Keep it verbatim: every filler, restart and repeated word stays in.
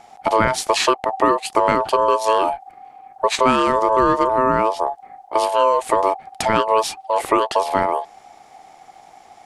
At last the ship approached the mountain Nazir, which lay on the northern horizon, as viewed from the Tigris Euphrates Valley.